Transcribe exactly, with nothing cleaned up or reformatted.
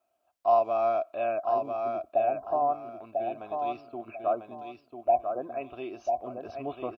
aber äh, aber äh, und will meine Drehs so gestalten, dass wenn ein Dreh ist und es muss was